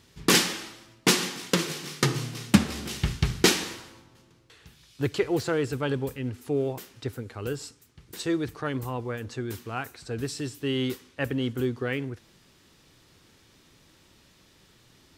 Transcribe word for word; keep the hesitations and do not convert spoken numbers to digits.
The kit also is available in four different colours, two with chrome hardware and two with black. So this is the ebony blue grain with